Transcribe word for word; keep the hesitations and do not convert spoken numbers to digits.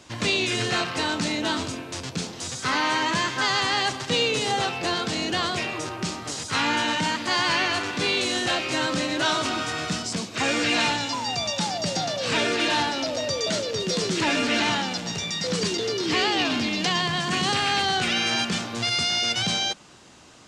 Feel love coming on. I feel love coming on. I feel love coming on. So hurry up, hurry up, hurry up, hurry up.